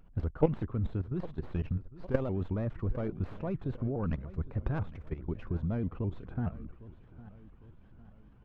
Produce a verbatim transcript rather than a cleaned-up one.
As a consequence of this decision, Stella was left without the slightest warning of the catastrophe which was now close at hand.